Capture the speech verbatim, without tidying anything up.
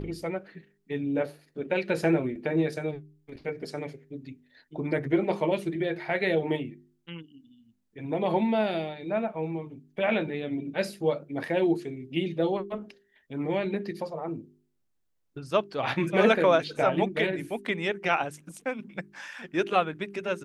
طول السنه الا في ثالثه ثانوي، ثانيه ثانوي، ثالثه ثانوي، في الحدود دي كنا كبرنا خلاص ودي بقت حاجه يوميه. انما هم لا لا هم فعلا هي من اسوأ مخاوف الجيل دوت ان هو النت يتفصل عنه. بالظبط، عايز اقول لك عامه هو مش اساسا تعليم ممكن بس. ممكن يرجع اساسا يطلع من البيت كده